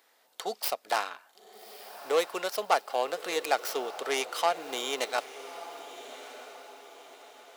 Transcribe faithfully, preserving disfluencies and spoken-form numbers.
ทุกสัปดาห์โดยคุณสมบัติของนักเรียนหลักสูตรรีคอนนี้นะครับ